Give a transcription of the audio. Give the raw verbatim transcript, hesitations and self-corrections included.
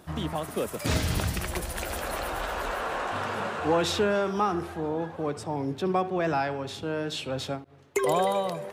地方特色。我是曼福，我从津巴布韦来，我是学生。哦，